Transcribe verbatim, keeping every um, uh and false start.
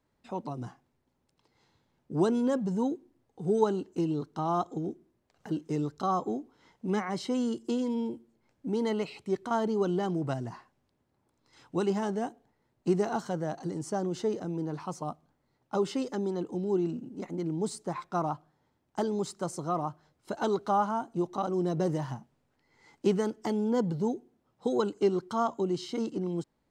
حطمة. والنبذ هو الإلقاء الإلقاء مع شيء من الاحتقار واللامبالاة. ولهذا إذا أخذ الإنسان شيئا من الحصى أو شيئا من الأمور يعني المستحقرة المستصغرة فألقاها يقال نبذها. إذن النبذ هو الإلقاء للشيء